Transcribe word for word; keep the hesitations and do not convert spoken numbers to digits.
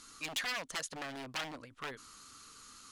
Internal testimony abundantly proved.